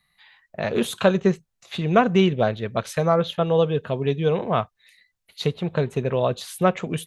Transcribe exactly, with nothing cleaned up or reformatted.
E, üst kalite filmler değil bence. Bak senaryosu falan olabilir kabul ediyorum ama çekim kaliteleri o açısından çok üst